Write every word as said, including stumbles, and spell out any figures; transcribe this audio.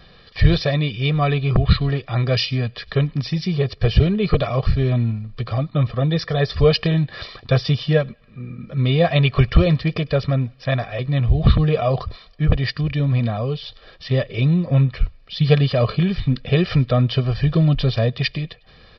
für seine ehemalige Hochschule engagiert. Könnten Sie sich jetzt persönlich oder auch für Ihren Bekannten- und Freundeskreis vorstellen, dass sich hier mehr eine Kultur entwickelt, dass man seiner eigenen Hochschule auch über das Studium hinaus sehr eng und sicherlich auch helfen, helfend dann zur Verfügung und zur Seite steht?